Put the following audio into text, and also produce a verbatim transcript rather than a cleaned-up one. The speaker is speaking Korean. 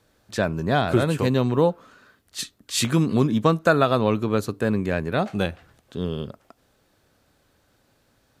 않느냐라는 그렇죠. 개념으로 지, 지금 오늘 이번 달 나간 월급에서 떼는 게 아니라 네. 어,